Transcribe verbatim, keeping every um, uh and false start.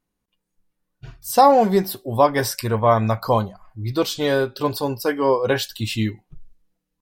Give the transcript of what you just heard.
"Całą więc uwagę skierowałem na konia, widocznie tracącego resztki sił."